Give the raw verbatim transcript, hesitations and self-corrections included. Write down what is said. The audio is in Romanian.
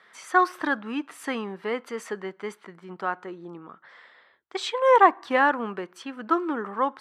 ți s-au străduit să învețe să deteste din toată inima. Deși nu era chiar un bețiv, domnul Rob